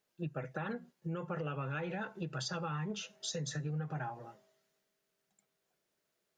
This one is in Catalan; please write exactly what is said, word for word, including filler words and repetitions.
I, per tant, no parlava gaire i passava anys sense dir una paraula.